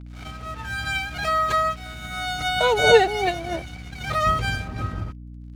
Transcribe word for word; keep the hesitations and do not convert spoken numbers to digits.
Affet beni.